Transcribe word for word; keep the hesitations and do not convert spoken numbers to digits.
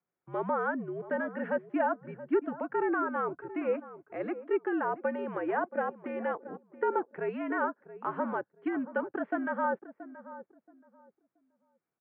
मम नूतनगृहस्य विद्युत् उपकरणानां कृते एलेक्ट्रिकल् आपणे मया प्राप्तेन उत्तमक्रयेण अहम् अत्यन्तं प्रसन्नः अस्मि।